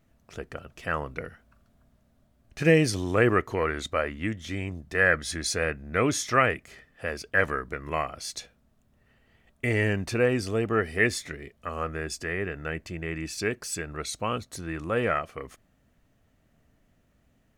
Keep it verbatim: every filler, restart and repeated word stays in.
Click on Calendar. Today's labor quote is by Eugene Debs, who said, "No strike has ever been lost." In today's labor history, on this date in nineteen eighty-six, in response to the layoff of